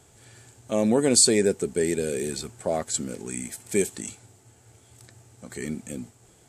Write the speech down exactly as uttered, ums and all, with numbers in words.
Um, we're going to say that the beta is approximately fifty. Okay, and, and